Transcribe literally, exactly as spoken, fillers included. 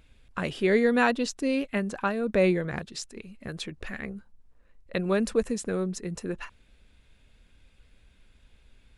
"I hear your majesty, and I obey your majesty," answered Pang, and went with his gnomes into the palace.